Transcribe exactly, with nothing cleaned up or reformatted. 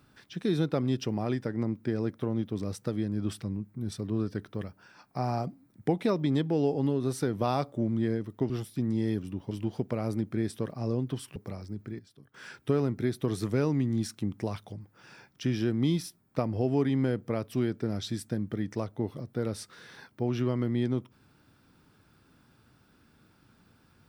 Čiže keď sme tam niečo mali, tak nám tie elektróny to zastaví a nedostanú sa do detektora. A pokiaľ by nebolo ono zase vákuum, je, v skutočnosti nie je vzducho, vzduchoprázdny priestor, ale on to vzduchoprázdny priestor. To je len priestor s veľmi nízkym tlakom. Čiže my tam hovoríme, pracuje ten náš systém pri tlakoch a teraz používame my jednotku